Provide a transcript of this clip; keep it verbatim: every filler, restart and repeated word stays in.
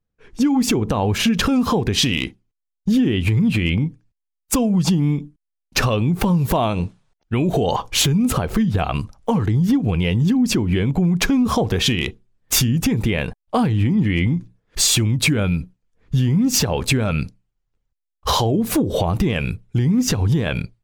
优秀导师称号的是叶云云、邹英、程芳芳。荣获神采飞扬二零一五年优秀员工称号的是旗舰店艾云云、熊娟、尹小娟。豪富华店林小燕、